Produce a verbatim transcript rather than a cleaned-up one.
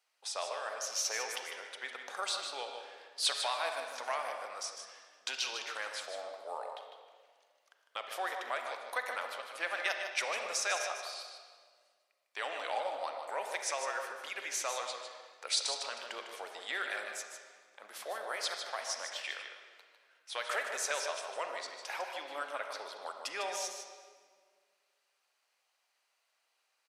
seller, as a sales leader, to be the person who will survive and thrive in this digitally transformed world. Now, before we get to Michael, a quick announcement. If you haven't yet, join the Sales House, the only all-in-one growth accelerator for B two B sellers. There's still time to do it before the year ends and before we raise our price next year. So I created the Sales House for one reason, to help you learn how to close more deals